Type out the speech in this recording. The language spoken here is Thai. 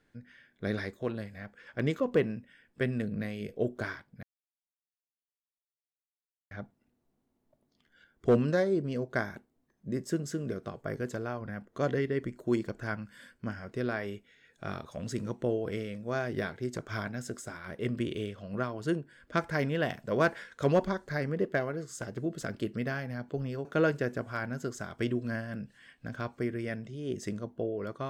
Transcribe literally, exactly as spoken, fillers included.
หลายๆคนเลยนะครับอันนี้ก็เป็นเป็นหนึ่งในโอกาสนะครับผมได้มีโอกาสซึ่งซึ่งเดี๋ยวต่อไปก็จะเล่านะครับก็ได้ได้ไปคุยกับทางมหาวิทยาลัยของสิงคโปร์เองว่าอยากที่จะพานักศึกษา เอ็ม บี เอ ของเราซึ่งภาคไทยนี่แหละแต่ว่าคำว่าภาคไทยไม่ได้แปลว่านักศึกษาจะพูดภาษาอังกฤษไม่ได้นะครับพวกนี้ก็กำลังจะจะพานักศึกษาไปดูงานนะครับไปเรียนที่สิงคโปร์แล้วก็